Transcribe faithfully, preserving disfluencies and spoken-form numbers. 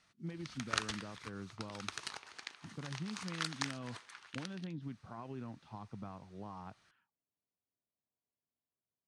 maybe some veterans out there as well. But I think, man, you know, one of the things we probably don't talk about a lot